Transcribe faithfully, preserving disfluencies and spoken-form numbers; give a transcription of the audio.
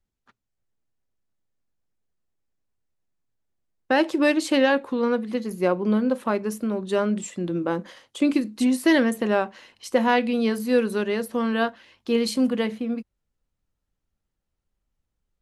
Belki böyle şeyler kullanabiliriz ya. Bunların da faydasının olacağını düşündüm ben. Çünkü düşünsene mesela işte her gün yazıyoruz oraya, sonra gelişim grafiğimi